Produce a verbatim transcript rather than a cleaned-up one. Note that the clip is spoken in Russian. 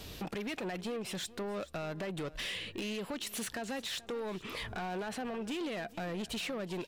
Привет, и надеемся, что э, дойдет. И хочется сказать, что э, на самом деле э, есть еще один